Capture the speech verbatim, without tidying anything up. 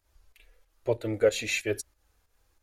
Potem gasi świecę.